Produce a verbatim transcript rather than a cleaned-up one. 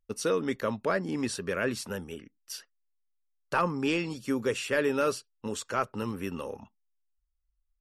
мы целыми компаниями собирались на мельнице. Там мельники угощали нас мускатным вином.